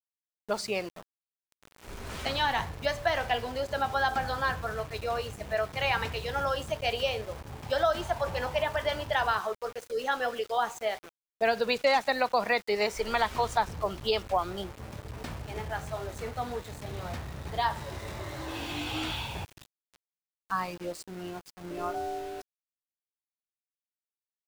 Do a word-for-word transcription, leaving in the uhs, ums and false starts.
Lo siento. Señora, yo espero que algún día usted me pueda perdonar por lo que yo hice, pero créame que yo no lo hice queriendo. Yo lo hice porque no quería perder mi trabajo y porque su hija me obligó a hacerlo. Pero tuviste de hacer lo correcto y decirme las cosas con tiempo a mí. Tienes razón, lo siento mucho, señora. Gracias. Ay, Dios mío, Señor.